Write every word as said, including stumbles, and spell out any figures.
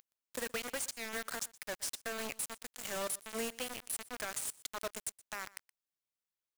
for the wind was tearing across the coast, throwing itself at the hills, and leaping in sudden gusts to top up its back.